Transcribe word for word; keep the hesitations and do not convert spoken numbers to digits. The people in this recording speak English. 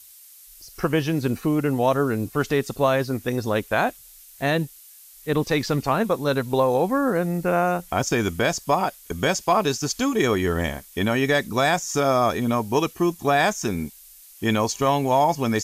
provisions and food and water and first aid supplies and things like that. And it'll take some time, but let it blow over. And uh, I say the best spot, the best spot is the studio you're in. You know, you got glass, uh, you know, bulletproof glass and, you know, strong walls. When they